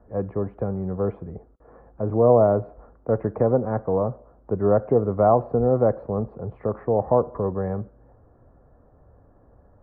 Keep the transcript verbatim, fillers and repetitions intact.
at Georgetown University, as well as Doctor Kevin Accola, the Director of the Valve Center of Excellence and Structural Heart Program